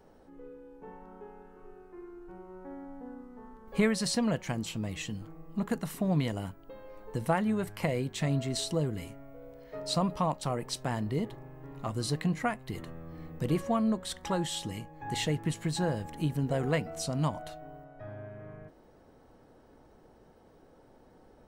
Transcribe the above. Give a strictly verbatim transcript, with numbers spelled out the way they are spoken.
Here is a similar transformation. Look at the formula. The value of k changes slowly. Some parts are expanded, others are contracted. But if one looks closely, the shape is preserved, even though lengths are not.